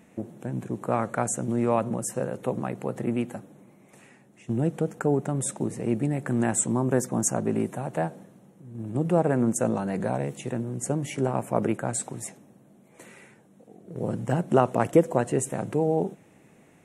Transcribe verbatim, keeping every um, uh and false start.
pentru că acasă nu e o atmosferă tocmai potrivită. Și noi tot căutăm scuze. Ei bine, când ne asumăm responsabilitatea, nu doar renunțăm la negare, ci renunțăm și la a fabrica scuze. Odată la pachet cu acestea două,